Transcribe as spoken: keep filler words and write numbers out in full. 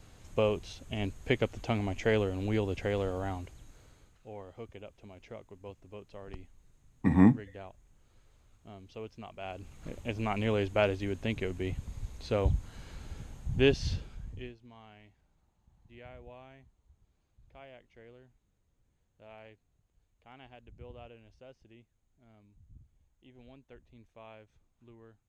boats and pick up the tongue of my trailer and wheel the trailer around, or hook it up to my truck with both the boats already mm-hmm. rigged out. Um, so it's not bad. It's not nearly as bad as you would think it would be. So this is my D I Y kayak trailer that I kind of had to build out of necessity. Um, even one thirteen five lure